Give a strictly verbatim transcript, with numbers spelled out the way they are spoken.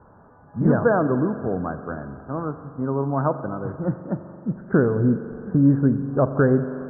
You no. found the loophole, my friend. Some of us just need a little more help than others. It's true. He, he usually upgrades